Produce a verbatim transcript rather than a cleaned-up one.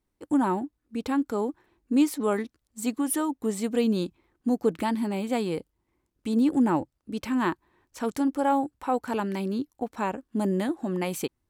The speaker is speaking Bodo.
उनाव बिथांखौ मिस वर्ल्ड जिगुजौ गुजिब्रैनि मुकुट गानहोनाय जायो, बिनि उनाव बिथाङा सावथुनफोराव फाव खालामनायनि अफार मोननो हमनायसै।